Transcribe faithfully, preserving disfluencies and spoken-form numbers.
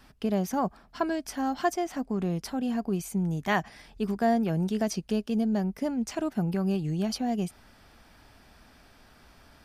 길에서 화물차 화재 사고를 처리하고 있습니다. 이 구간 연기가 짙게 끼는 만큼 차로 변경에 유의하셔야겠습니다.